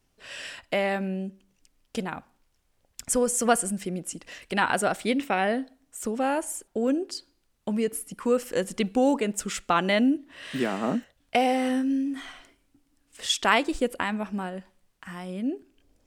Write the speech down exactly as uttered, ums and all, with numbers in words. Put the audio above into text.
Ähm, genau. So, sowas ist ein Femizid. Genau, also auf jeden Fall sowas. Und um jetzt die Kurve, also den Bogen zu spannen, ja. ähm, steige ich jetzt einfach mal ein